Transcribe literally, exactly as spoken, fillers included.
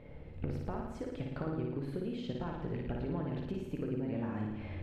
Lo spazio, che accoglie e custodisce parte del patrimonio artistico di Maria Lai,